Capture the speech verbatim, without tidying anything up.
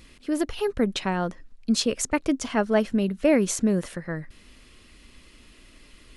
He was a pampered child, and she expected to have life made very smooth for her.